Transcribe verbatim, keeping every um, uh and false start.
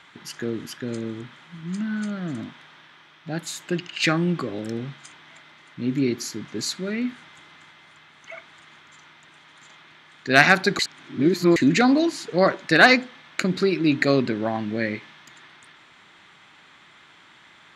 Let's go, let's go. No. That's the jungle. Maybe it's this way? Did I have to go through two jungles? Or did I completely go the wrong way?